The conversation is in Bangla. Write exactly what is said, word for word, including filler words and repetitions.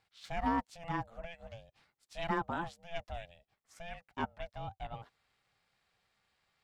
সেরা চীনা ঘুড়িগুলি চীনা বাঁশ দিয়ে তৈরি, সিল্ক আবৃত এবং